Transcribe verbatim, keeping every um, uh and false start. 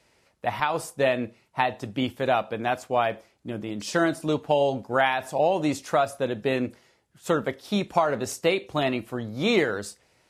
The House then had to beef it up, and that's why, you know, the insurance loophole, Gratz, all these trusts that have been sort of a key part of estate planning for years,